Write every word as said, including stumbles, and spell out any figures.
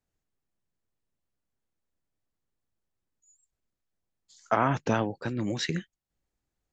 Ah, estaba buscando música.